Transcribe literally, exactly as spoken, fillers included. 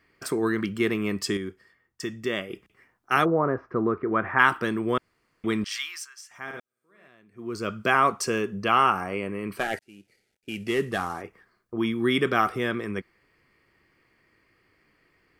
That's what we're going to be getting into today. I want us to look at what happened when, when Jesus had a friend who was about to die, and in fact, he, he did die. We read about him in the